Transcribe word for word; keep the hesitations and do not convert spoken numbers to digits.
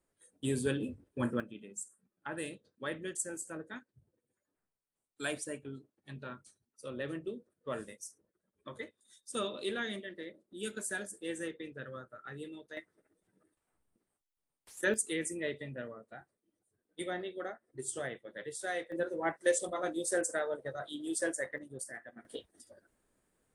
Usually one twenty days. అదే white blood cells కనుక life cycle ఎంత? So eleven to twelve days. Okay, so ఇలా ఏంటంటే ఈ యొక్క సెల్స్ ఏజ్ అయిపోయిన తర్వాత అది ఏమవుతాయి? సెల్స్ ఏజింగ్ అయిపోయిన తర్వాత ఇవన్నీ కూడా డిస్ట్రాయ్ అయిపోతాయి. డిస్ట్రాయ్ అయిపోయిన తర్వాత వాటి ప్లేస్ లో మళ్ళీ న్యూ సెల్స్ రావాలి కదా. ఈ న్యూ సెల్స్ ఎక్కడి నుంచి వస్తాయంటే మనకి